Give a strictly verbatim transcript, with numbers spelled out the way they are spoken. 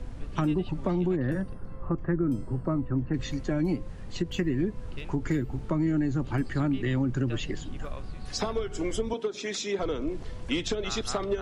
한국 국방부의 허태근 국방정책실장이 십칠일 국회 국방위원회에서 발표한 내용을 들어보시겠습니다. 삼월 중순부터 실시하는 이천이십삼 년